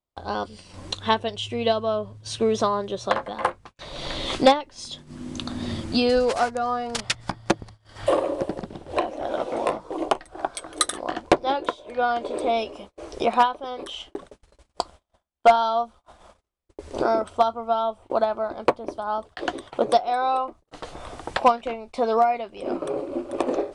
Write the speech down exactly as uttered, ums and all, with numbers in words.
um, half inch street elbow screws on just like that. Next, you are going, back that up a little more. Next, you're going to take your half inch valve, or flopper valve, whatever, impetus valve, with the arrow pointing to the right of you.